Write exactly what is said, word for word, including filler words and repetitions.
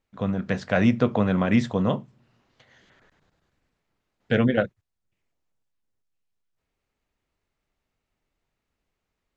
con el pescadito, con el marisco, ¿no? Pero mira,